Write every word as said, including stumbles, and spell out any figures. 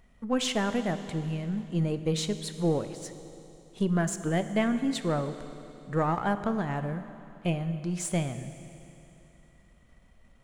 was shouted up to him in a bishop's voice. He must let down his robe, draw up a ladder, and descend.